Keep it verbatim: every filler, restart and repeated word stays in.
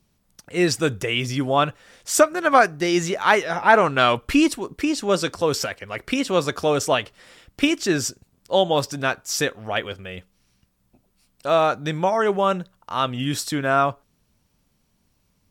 is the Daisy one. Something about Daisy, I I don't know. Peach Peach was a close second. Like, Peach was a close, like, Peach is almost did not sit right with me. Uh, the Mario one, I'm used to now.